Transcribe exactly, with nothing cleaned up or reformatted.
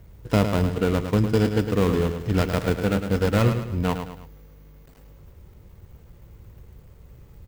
Etapa entre la fuente de petróleo y la carretera federal, no.